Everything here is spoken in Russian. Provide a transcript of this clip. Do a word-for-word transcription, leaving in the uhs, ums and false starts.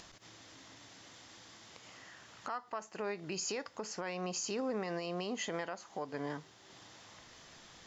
как построить беседку своими силами наименьшими расходами